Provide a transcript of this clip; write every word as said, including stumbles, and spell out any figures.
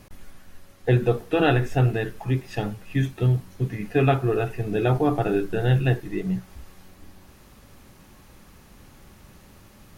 El doctor Alexander Cruikshank Houston utilizó la cloración del agua para detener la epidemia.